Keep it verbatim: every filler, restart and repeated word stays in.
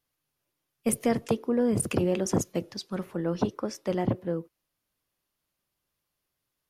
Este artículo describe los aspectos morfológicos de la reproducción.